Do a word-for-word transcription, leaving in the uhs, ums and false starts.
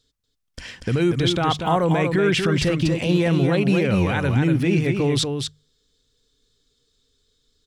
The move, the to, move stop to stop automakers, automakers from taking, from taking A M radio, radio out of new vehicles, vehicles